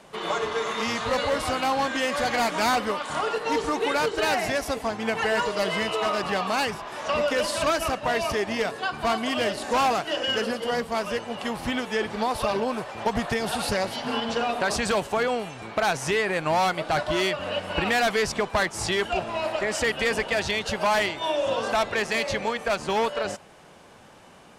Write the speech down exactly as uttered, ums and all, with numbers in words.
E proporcionar um ambiente agradável e procurar trazer essa família perto da gente cada dia mais, porque só essa parceria família-escola que a gente vai fazer com que o filho dele, que o nosso aluno, obtenha sucesso. Tarcísio, foi um prazer enorme estar aqui, primeira vez que eu participo, tenho certeza que a gente vai estar presente em muitas outras.